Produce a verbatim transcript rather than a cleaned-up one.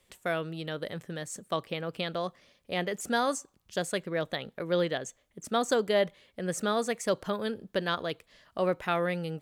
from, you know, the infamous volcano candle. And it smells just like the real thing. It really does. It smells so good. And the smell is like so potent, but not like overpowering and